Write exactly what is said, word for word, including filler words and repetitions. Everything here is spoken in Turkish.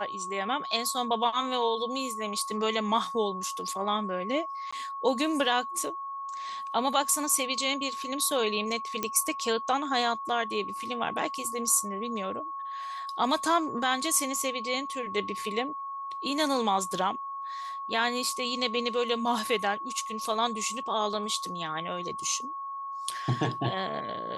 izleyemem. En son Babam ve Oğlum'u izlemiştim. Böyle mahvolmuştum falan böyle. O gün bıraktım. Ama bak sana seveceğim bir film söyleyeyim. Netflix'te Kağıttan Hayatlar diye bir film var. Belki izlemişsindir bilmiyorum. Ama tam bence seni seveceğin türde bir film. İnanılmaz dram. Yani işte yine beni böyle mahveden üç gün falan düşünüp ağlamıştım yani öyle düşün. Ee,